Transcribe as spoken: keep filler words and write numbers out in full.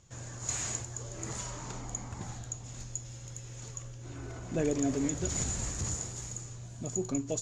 Dai che è arrivato mid. Ma Fuc non posso